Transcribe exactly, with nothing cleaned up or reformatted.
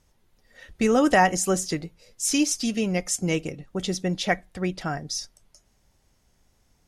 Below that is listed "See Stevie Nicks Naked", which has been checked three times.